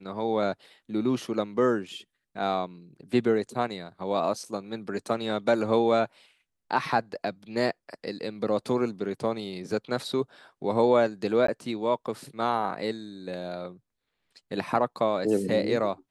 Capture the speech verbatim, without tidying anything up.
إن هو لولوش ولامبرج في بريطانيا، هو أصلا من بريطانيا، بل هو أحد أبناء الإمبراطور البريطاني ذات نفسه، وهو دلوقتي واقف مع ال- الحركة الثائرة